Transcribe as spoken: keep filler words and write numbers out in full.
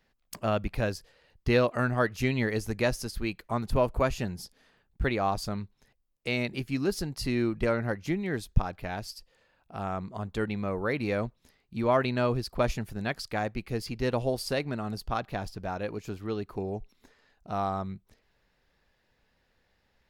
uh, because Dale Earnhardt Junior is the guest this week on the twelve Questions. Pretty awesome. And if you listen to Dale Earnhardt Junior's podcast um, on Dirty Mo Radio, you already know his question for the next guy because he did a whole segment on his podcast about it, which was really cool. Um,